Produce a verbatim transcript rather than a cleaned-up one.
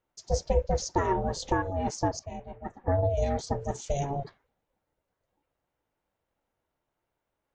His distinctive style was strongly associated with early years of the field.